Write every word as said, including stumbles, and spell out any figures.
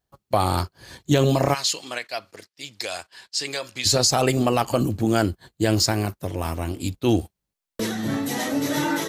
apa yang merasuk mereka bertiga sehingga bisa saling melakukan hubungan yang sangat terlarang itu.